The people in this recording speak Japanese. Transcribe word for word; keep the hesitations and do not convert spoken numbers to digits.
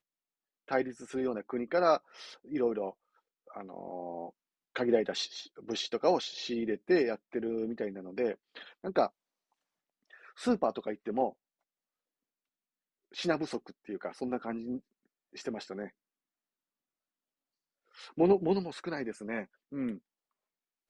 対立するような国から、いろいろ、あのー、限られた物資とかを仕入れてやってるみたいなので、なんか、スーパーとか行っても、品不足っていうか、そんな感じしてましたね。物、物も少ないですね。うん。